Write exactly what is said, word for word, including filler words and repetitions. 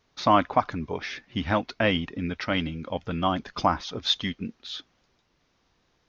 Alongside Quackenbush, he helped aid in the training of the ninth class of students.